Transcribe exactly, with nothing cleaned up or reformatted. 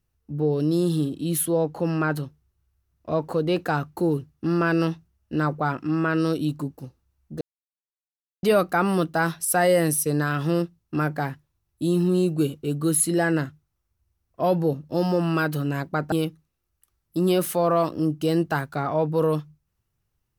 bụ n'ihi isi ọkụ mmadụ ọkụ dịka coal, mmanụ nakwa mmanụ ikuku. Ndị ọkammụta sayensị na-ahụ maka ihu igwe egosila na ọ bụ ụmụ mmadụ na-akpata ihe fọrọ nke nta ka ọ bụrụ